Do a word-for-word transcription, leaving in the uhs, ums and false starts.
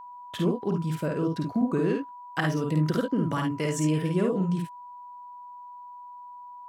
Club und die verirrte Kugel, also dem dritten Band der Serie um die